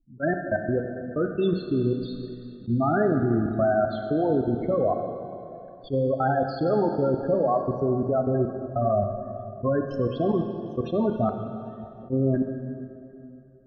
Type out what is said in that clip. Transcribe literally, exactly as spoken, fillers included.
that with thirteen students, nine of them in class, four of them co-op. So I had several go co-op before we got any uh, breaks for summer for summertime, and